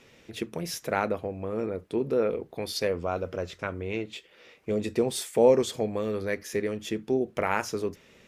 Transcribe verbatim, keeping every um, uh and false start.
tipo uma estrada romana, toda conservada praticamente, e onde tem uns foros romanos, né, que seriam tipo praças ou